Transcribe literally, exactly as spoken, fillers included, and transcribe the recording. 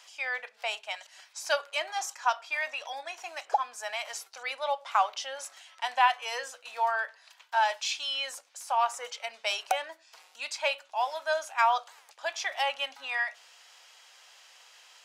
cured bacon. So in this cup here, the only thing that comes in it is three little pouches, and that is your uh, cheese, sausage, and bacon. You take all of those out, put your egg in here,